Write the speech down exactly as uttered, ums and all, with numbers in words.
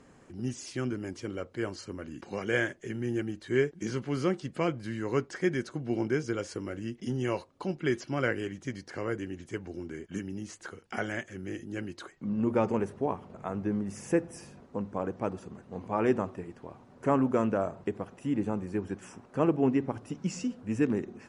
Mission de maintien de la paix en Somalie. Pour Alain Aimé Nyamitwe, les opposants qui parlent du retrait des troupes burundaises de la Somalie ignorent complètement la réalité du travail des militaires burundais. Le ministre Alain Aimé Nyamitwe. Nous gardons l'espoir. En deux mille sept, on ne parlait pas de Somalie, on parlait d'un territoire. Quand l'Ouganda est parti, les gens disaient vous êtes fous. Quand le Burundi est parti ici, ils disaient mais